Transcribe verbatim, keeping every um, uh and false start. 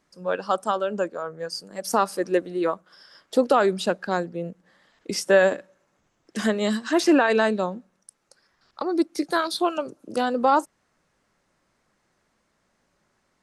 Bu arada hatalarını da görmüyorsun. Hepsi affedilebiliyor. Çok daha yumuşak kalbin. İşte hani her şey lay lay lom. Ama bittikten sonra yani bazı